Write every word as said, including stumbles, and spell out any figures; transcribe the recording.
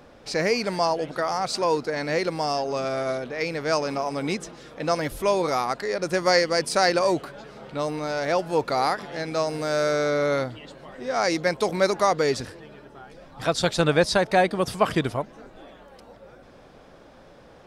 Ze helemaal op elkaar aansloten en helemaal uh, de ene wel en de ander niet. En dan in flow raken. Ja, dat hebben wij bij het zeilen ook. Dan uh, helpen we elkaar en dan, uh, ja, je bent toch met elkaar bezig. Je gaat straks naar de wedstrijd kijken. Wat verwacht je ervan?